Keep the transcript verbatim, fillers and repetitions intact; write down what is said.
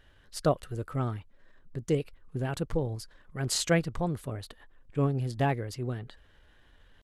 stopped with a cry, but Dick, without a pause, ran straight upon the forester, drawing his dagger as he went.